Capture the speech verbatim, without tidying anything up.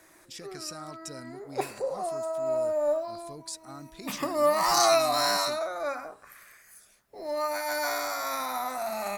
Check us out and what we have to offer for uh, folks on Patreon.